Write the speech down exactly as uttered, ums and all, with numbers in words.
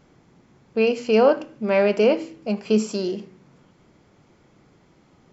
Rayfield Meredith and Krissy